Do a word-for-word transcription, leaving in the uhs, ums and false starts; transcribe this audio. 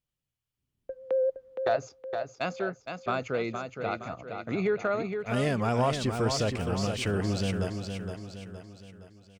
Guys, guys, master, master, my trades, my trade. Are you here, Charlie? I am. I lost you for a second. I'm not sure who's in that.